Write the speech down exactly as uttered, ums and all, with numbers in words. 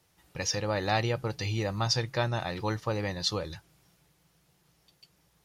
Preserva el área protegida más cercana al Golfo de Venezuela.